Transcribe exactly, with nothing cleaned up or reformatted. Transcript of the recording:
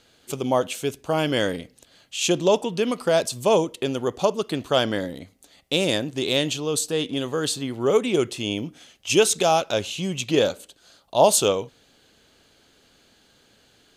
for the March fifth primary. Should local Democrats vote in the Republican primary? And the Angelo State University rodeo team just got a huge gift. Also,